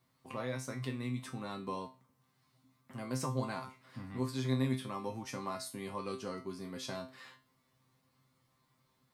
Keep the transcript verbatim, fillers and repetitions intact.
اخرایی هستن که نمیتونن با مثل هنر گفتش که نمیتونن با هوش مصنوعی حالا جایگزین بشن.